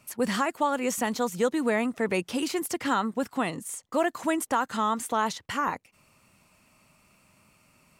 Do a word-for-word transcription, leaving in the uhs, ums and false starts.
With high-quality essentials you'll be wearing for vacations to come with Quince. Go to quince.com slash pack